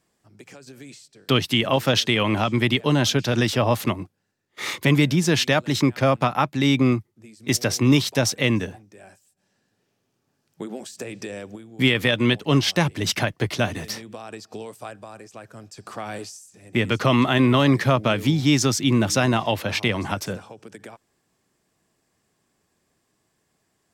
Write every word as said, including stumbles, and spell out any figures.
Durch die Auferstehung haben wir die unerschütterliche Hoffnung. Wenn wir diese sterblichen Körper ablegen, ist das nicht das Ende. Wir werden mit Unsterblichkeit bekleidet. Wir bekommen einen neuen Körper, wie Jesus ihn nach seiner Auferstehung hatte.